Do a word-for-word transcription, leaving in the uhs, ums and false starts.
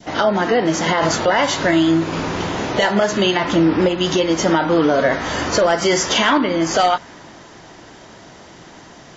Oh my goodness, I have a splash screen. That must mean I can maybe get into my bootloader. So I just counted and saw